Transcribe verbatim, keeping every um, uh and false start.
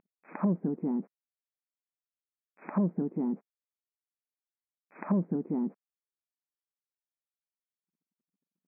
Pulsojet. Pulsojet. Pulsojet.